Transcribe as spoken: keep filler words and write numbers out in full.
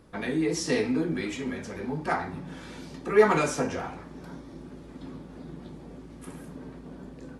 essendo invece in mezzo alle montagne. Proviamo ad assaggiarla.